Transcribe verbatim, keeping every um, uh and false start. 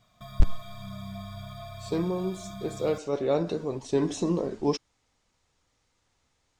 Simmons ist als Variante von Simpson ein ursprünglicher